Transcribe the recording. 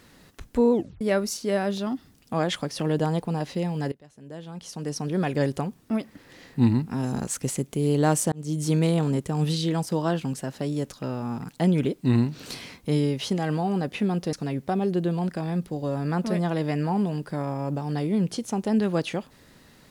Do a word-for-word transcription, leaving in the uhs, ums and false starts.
Pau, il y a aussi Agen. Ouais, je crois que sur le dernier qu'on a fait, on a des personnes d'Agen qui sont descendues malgré le temps. Oui. Mmh. Euh, parce que c'était là, samedi dix mai, on était en vigilance orage, donc ça a failli être euh, annulé. Mmh. Et finalement, on a pu maintenir, parce qu'on a eu pas mal de demandes quand même pour euh, maintenir ouais. l'événement. Donc, euh, bah, on a eu une petite centaine de voitures.